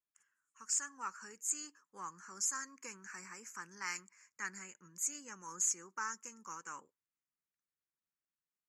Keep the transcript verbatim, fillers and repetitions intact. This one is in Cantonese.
學生或許知皇后山徑係喺粉嶺，但係唔知有冇小巴經嗰度